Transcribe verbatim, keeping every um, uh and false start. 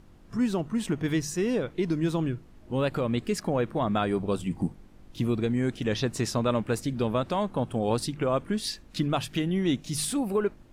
plus en plus le P V C est de mieux en mieux. Bon d'accord, mais qu'est-ce qu'on répond à Mario Bros du coup? Qu'il vaudrait mieux qu'il achète ses sandales en plastique dans vingt ans quand on recyclera plus? Qu'il marche pieds nus et qu'il s'ouvre le...